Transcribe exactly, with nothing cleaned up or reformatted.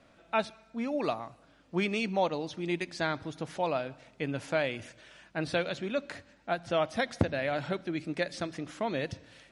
as we all are. We need models, we need examples to follow in the faith. And so as we look at our text today, I hope that we can get something from it